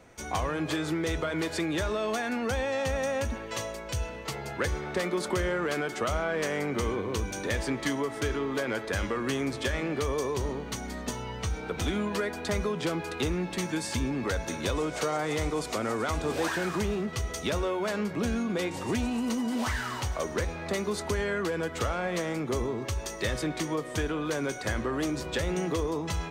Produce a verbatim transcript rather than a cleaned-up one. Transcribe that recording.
Orange is made by mixing yellow and red. Rectangle, square, and a triangle, dancing to a fiddle and a tamborine's jangle. The blue rectangle jumped into the scene, grabbed the yellow triangle, spun around till they turned green. Yellow and blue make green. A rectangle, square, and a triangle, dancing to a fiddle and the tamborine's jangle.